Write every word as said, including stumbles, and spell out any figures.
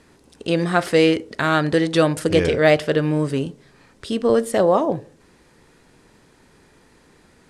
him have to um, do the jump, forget yeah. it right for the movie, people would say, wow.